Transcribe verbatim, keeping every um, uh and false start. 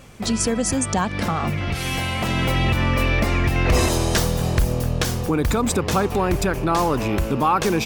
g services dot com. When it comes to pipeline technology, the Bakken is